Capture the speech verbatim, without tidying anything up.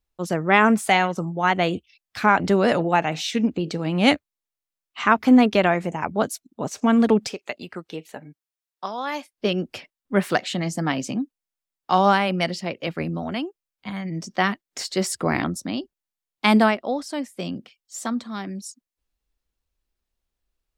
around sales and why they can't do it or why they shouldn't be doing it, how can they get over that? What's what's one little tip that you could give them? I think reflection is amazing. I meditate every morning and that just grounds me. And I also think sometimes